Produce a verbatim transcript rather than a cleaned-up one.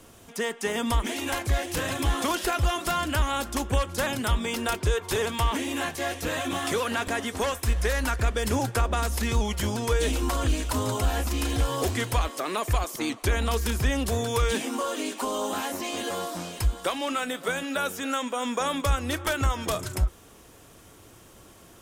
Tetema, mina tetema. Tushagombana tupo tena, mina tetema, mina tetema. Kiona kajiposti tena kabenuka basi ujue jimbo liko wazilo. Ukipata nafasi tena usizingue jimbo liko wazilo. Kama unanipenda sina mbambamba nipe namba.